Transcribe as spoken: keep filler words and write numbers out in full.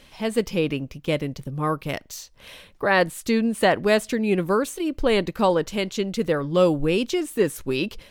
hesitating to get into the market. Grad students at Western University plan to call attention to their low wages this week.